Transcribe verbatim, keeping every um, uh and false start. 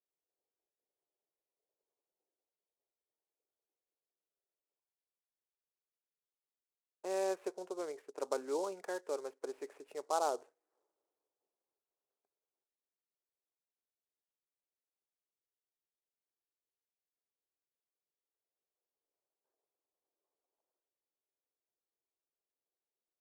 É, você contou pra mim que você trabalhou em cartório, mas parecia que você tinha parado.